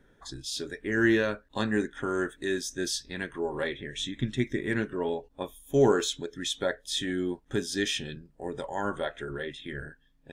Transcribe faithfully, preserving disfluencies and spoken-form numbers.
So the area under the curve is this integral right here. So you can take the integral of force with respect to position, or the r vector right here,